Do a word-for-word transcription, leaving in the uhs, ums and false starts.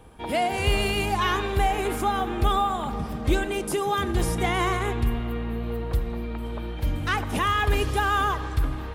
Hey, I'm made for more. You need to understand. I carry God